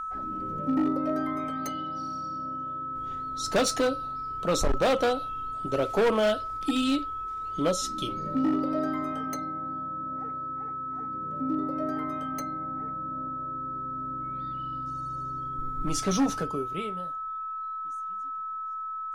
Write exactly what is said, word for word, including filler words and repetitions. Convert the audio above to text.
Сказка про солдата, дракона и носки. Не скажу, в какое время и среди каких